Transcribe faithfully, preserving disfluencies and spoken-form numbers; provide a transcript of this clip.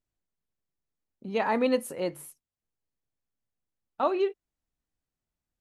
Yeah, I mean it's it's oh you